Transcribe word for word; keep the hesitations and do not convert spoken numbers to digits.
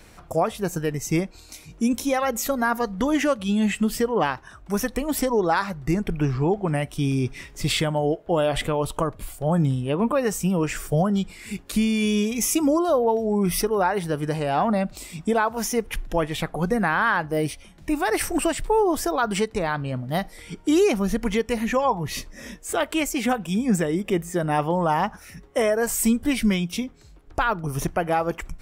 pacote dessa D L C, em que ela adicionava dois joguinhos no celular. Você tem um celular dentro do jogo, né, que se chama, ou eu acho que é o Scorpfone, alguma coisa assim, ou Osfone, que simula os celulares da vida real, né, e lá você tipo, pode achar coordenadas, tem várias funções, tipo o celular do G T A mesmo, né, e você podia ter jogos, só que esses joguinhos aí que adicionavam lá, era simplesmente pagos, você pagava tipo